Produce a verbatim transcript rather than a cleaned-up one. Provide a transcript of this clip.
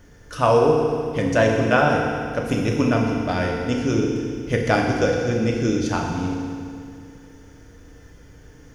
เขาเห็นใจคุณได้กับสิ่งที่คุณทำผิดไปนี่คือเหตุการณ์ที่เกิดขึ้นนี่คือฉากนี้